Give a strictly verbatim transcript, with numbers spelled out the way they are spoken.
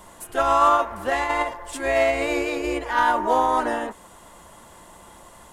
Stop that train, I wanna